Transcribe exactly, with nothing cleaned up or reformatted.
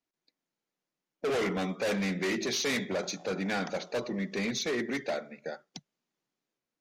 Paul mantenne invece sempre la cittadinanza statunitense e britannica.